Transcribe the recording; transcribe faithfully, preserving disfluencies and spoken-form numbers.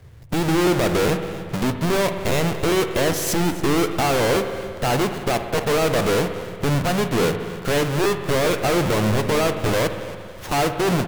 পিডিএৰ বাবে দ্বিতীয় N A S C এ আৰৰ তাৰিখ প্ৰাপ্ত কৰাৰ বাবে কোম্পানীটোৱে ট্ৰেকবোৰ ক্ৰয় আৰু বন্ধ কৰাৰ ফলত ফাৰ্কো